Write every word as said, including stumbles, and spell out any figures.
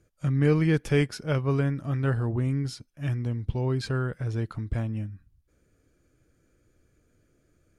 Amelia takes Evelyn under her wings and employs her as a companion.